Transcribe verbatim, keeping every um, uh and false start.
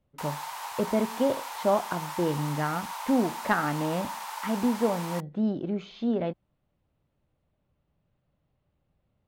E perché ciò avvenga, tu cane hai bisogno di riuscire